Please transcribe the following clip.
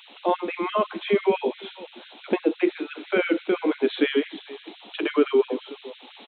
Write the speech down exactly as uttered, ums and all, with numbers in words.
on the marketing walls. I think that this is the third film in the series to do with the wolves.